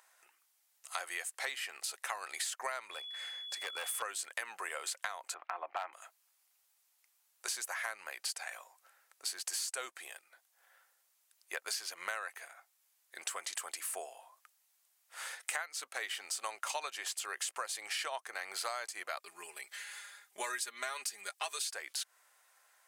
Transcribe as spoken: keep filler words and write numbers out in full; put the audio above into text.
I V F patients are currently scrambling to get their frozen embryos out of Alabama. This is The Handmaid's Tale. This is dystopian. Yet this is America in twenty twenty-four. Cancer patients and oncologists are expressing shock and anxiety about the ruling. Worries are mounting that other states